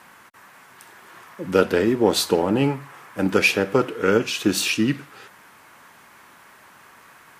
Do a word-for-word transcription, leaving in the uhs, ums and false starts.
The day was dawning, and the shepherd urged his sheep